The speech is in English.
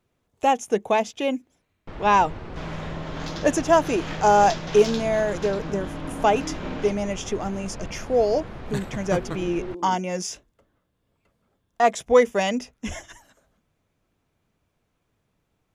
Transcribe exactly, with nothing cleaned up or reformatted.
That's the question? Wow. It's a toughie. Uh, in their, their their fight, they managed to unleash a troll, who turns out to be Anya's ex-boyfriend.